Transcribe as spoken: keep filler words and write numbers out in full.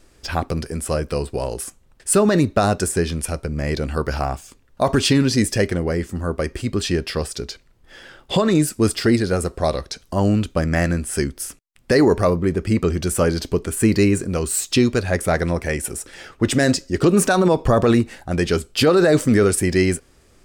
happened inside those walls. So many bad decisions had been made on her behalf. Opportunities taken away from her by people she had trusted. Honey's was treated as a product owned by men in suits. They were probably the people who decided to put the C Ds in those stupid hexagonal cases, which meant you couldn't stand them up properly and they just jutted out from the other C Ds.